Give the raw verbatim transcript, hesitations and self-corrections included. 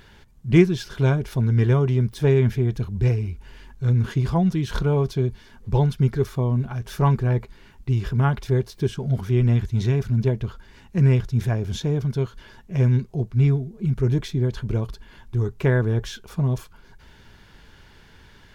Dit is het geluid van de Melodium tweeënveertig B, een gigantisch grote bandmicrofoon uit Frankrijk die gemaakt werd tussen ongeveer negentien zevenendertig en negentien vijfenzeventig en opnieuw in productie werd gebracht door Careworks vanaf